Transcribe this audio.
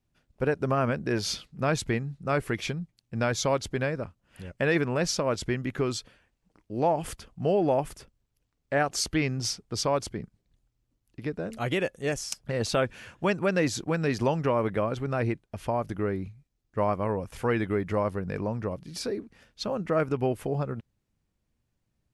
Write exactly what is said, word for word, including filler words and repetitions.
But at the moment, there's no spin, no friction, and no side spin either. Yep. And even less side spin because loft, more loft, outspins the side spin. You get that? I get it, yes. Yeah, so when when these when these long driver guys, when they hit a five-degree driver or a three-degree driver in their long drive, did you see someone drove the ball four hundred